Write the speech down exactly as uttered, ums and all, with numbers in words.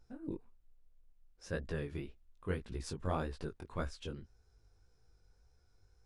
"Oh," said Davy, greatly surprised at the question.